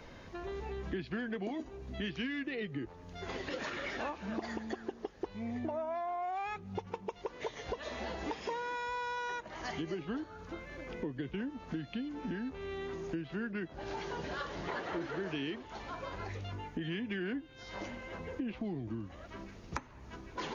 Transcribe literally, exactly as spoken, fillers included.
Ich will eine Wurst, ich will eine Ecke. Ich will, okay, ich will, ich will eine, ich will eine Ecke. Ich will eine Ecke. Ich will eine Ecke.